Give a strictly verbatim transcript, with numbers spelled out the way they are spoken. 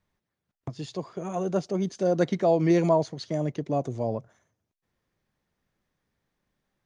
Dat is toch, dat is toch iets dat, dat ik al meermaals waarschijnlijk heb laten vallen.